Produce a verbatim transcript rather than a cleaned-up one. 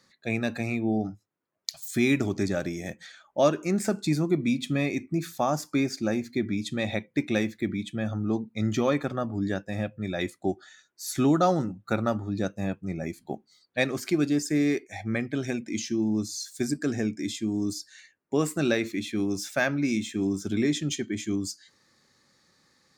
कहीं ना कहीं वो फेड होते जा रही है। और इन सब चीज़ों के बीच में, इतनी फास्ट पेस लाइफ के बीच में, हेक्टिक लाइफ के बीच में, हम लोग एंजॉय करना भूल जाते हैं अपनी लाइफ को, स्लो डाउन करना भूल जाते हैं अपनी लाइफ को। एंड उसकी वजह से mental health issues, physical health issues, personal life issues, family issues, relationship issues